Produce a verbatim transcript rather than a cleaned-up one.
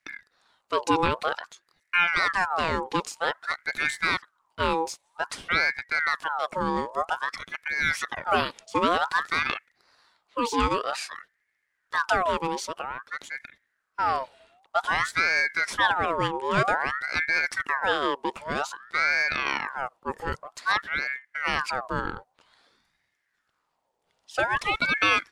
But did I get it? I don't know, gets them, because them, and that's fair that they're not from the corner of the years ago. Right, so we haven't done that. Here's the other issue. They don't have any cigarette butts in it. Oh. Because the, the federal wing, the other one, and they took away because the, uh, we couldn't touch it. That's a boo. So we're taking them in,